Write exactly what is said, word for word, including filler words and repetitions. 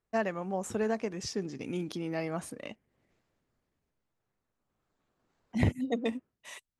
あればもうそれだけで瞬時に人気になりますね。